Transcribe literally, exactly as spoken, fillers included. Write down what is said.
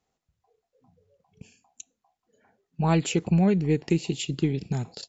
мальчик мой две тысячи девятнадцать